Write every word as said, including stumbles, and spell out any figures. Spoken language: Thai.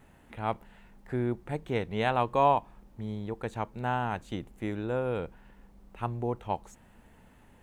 ครับคือแพ็กเกจนี้เราก็มียกกระชับหน้าฉีดฟิลเลอร์ทำโบท็อกซ์